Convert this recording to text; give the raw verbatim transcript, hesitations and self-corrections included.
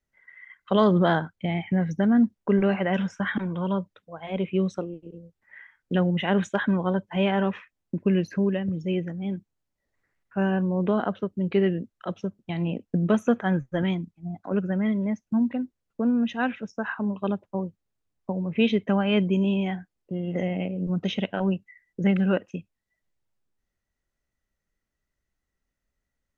خلاص بقى، يعني احنا في زمن كل واحد عارف الصح من الغلط وعارف يوصل. لو مش عارف الصح من الغلط هيعرف بكل سهولة، مش زي زمان. فالموضوع أبسط من كده، أبسط يعني اتبسط عن زمان. يعني أقولك زمان الناس ممكن تكون مش عارف الصح من الغلط أوي، أو مفيش التوعية الدينية ال- المنتشرة أوي زي دلوقتي.